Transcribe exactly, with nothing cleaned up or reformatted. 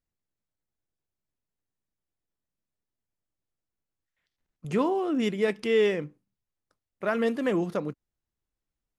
Yo diría que realmente me gusta mucho.